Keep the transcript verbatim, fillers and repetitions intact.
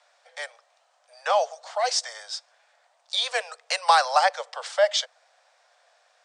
and know who Christ is, even in my lack of perfection.